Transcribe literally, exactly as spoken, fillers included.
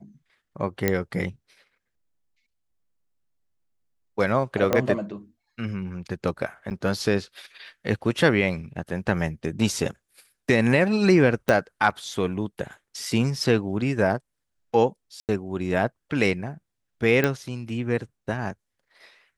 Ok, ok. Bueno, Ahora creo que te, pregúntame tú. ujú, te toca. Entonces, escucha bien, atentamente. Dice, tener libertad absoluta sin seguridad o seguridad plena, pero sin libertad.